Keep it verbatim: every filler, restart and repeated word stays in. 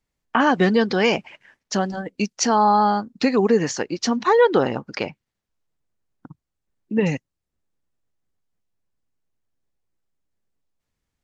아, 몇 년도에? 저는 이천, 되게 오래됐어요. 이천팔 년도예요, 그게. 네.